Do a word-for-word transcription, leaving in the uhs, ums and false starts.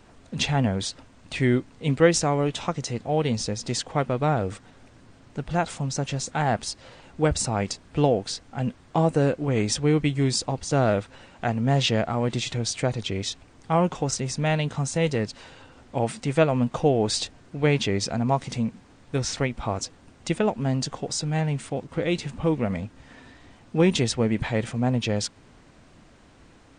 channels to embrace our targeted audiences described above. The platforms such as apps, website, blogs, and other ways will be used to observe and measure our digital strategies. Our cost is mainly considered of development cost, wages, and marketing, those three parts. Development costs mainly for creative programming. Wages will be paid for managers,